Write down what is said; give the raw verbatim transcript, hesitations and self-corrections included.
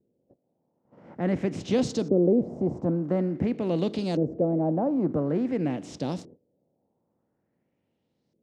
And if it's just a belief system, then people are looking at us going, I know you believe in that stuff,